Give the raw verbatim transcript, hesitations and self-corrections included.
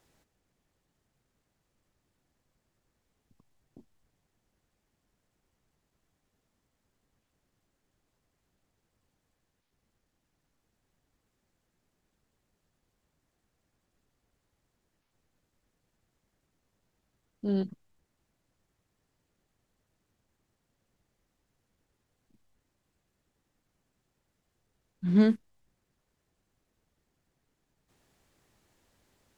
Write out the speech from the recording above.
Hm. Mhm.